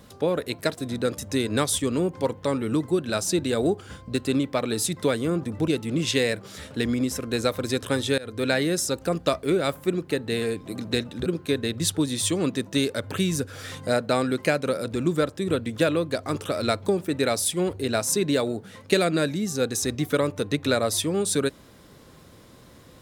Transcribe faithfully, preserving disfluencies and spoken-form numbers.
passeports et cartes d'identité nationaux portant le logo de la CEDEAO détenus par les citoyens du Burundi et du Niger. Les ministres des Affaires étrangères de l'A E S, quant à eux, affirment que des, des, que des dispositions ont été prises dans le cadre de l'ouverture du dialogue entre la Confédération et la CEDEAO. Quelle analyse de ces différentes déclarations serait